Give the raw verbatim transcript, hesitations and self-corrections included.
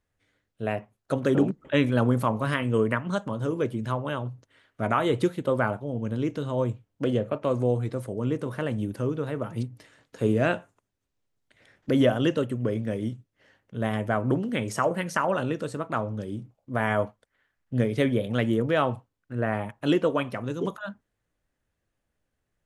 Là công ty đúng, Đúng. ê, là nguyên phòng có hai người nắm hết mọi thứ về truyền thông phải không? Và đó giờ trước khi tôi vào là có một mình analyst tôi thôi, bây giờ có tôi vô thì tôi phụ analyst tôi khá là nhiều thứ, tôi thấy vậy. Thì á, bây giờ analyst tôi chuẩn bị nghỉ, là vào đúng ngày sáu tháng sáu là analyst tôi sẽ bắt đầu nghỉ vào. Nghỉ theo dạng là gì không biết không? Là analyst tôi quan trọng tới cái mức á,